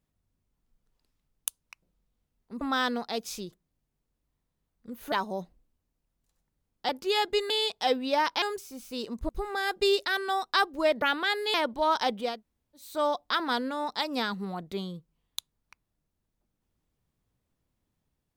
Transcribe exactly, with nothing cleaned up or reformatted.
Mpoma no akyi, mfra hɔ. Adeɛ bi ne awia sisi mpoma bi ano abue dama ne ɛbɔ adua so ama no anya ahoɔden.